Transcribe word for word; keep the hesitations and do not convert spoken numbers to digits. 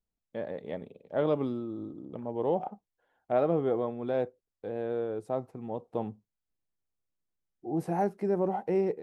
يعني اغلب ال... لما بروح اغلبها بيبقى مولات، آه، ساعات المقطم. وساعات كده بروح ايه